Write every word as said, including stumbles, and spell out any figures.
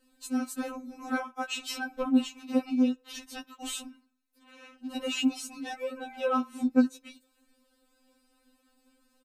šestnáctého února a čísla pro dnešní den je třicet osm. Dnešní snídaně neměla vůbec být.